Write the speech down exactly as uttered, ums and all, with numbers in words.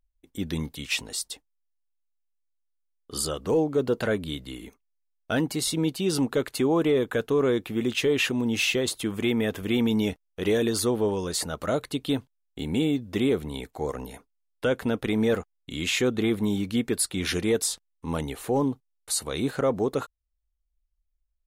идентичность. Задолго до трагедии. Антисемитизм как теория, которая к величайшему несчастью время от времени реализовывалась на практике, имеет древние корни. Так, например, еще древнеегипетский жрец Манифон в своих работах